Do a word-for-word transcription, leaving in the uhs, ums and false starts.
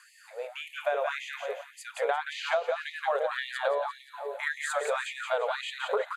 They need ventilation. Do not shove it in more than no air circulation and ventilation.